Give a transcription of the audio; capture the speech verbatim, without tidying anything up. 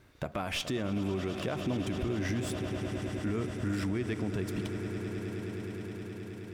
T'as pas acheté un nouveau jeu de cartes, non, tu peux juste le, le jouer dès qu'on t'a expliqué.